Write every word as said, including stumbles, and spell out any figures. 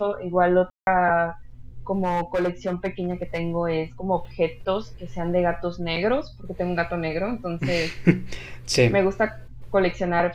Igual otra como colección pequeña que tengo es como objetos que sean de gatos negros, porque tengo un gato negro, entonces sí. Me gusta coleccionar